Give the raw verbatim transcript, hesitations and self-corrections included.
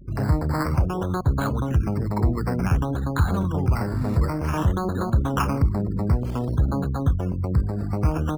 I don't know about what you do with it. I don't know about it. I don't know.